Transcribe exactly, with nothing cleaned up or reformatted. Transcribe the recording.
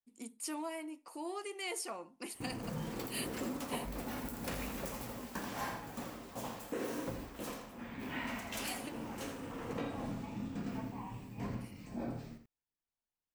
一丁前にコーディネーションみたいな。